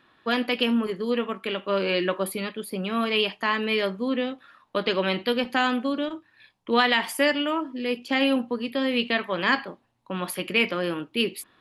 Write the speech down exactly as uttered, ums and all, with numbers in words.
cuenta que es muy duro porque lo, co- eh, lo cocinó tu señora y ya estaban medio duros, o te comentó que estaban duros, tú al hacerlo le echáis un poquito de bicarbonato, como secreto, es un tips.